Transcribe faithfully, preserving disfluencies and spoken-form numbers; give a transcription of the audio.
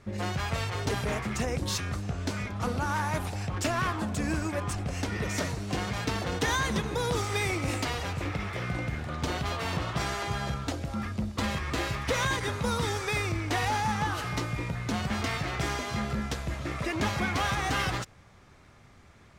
If it takes a lifetime to do it, listen. Girl, you move me. Girl, you move me, yeah. You knock me right out.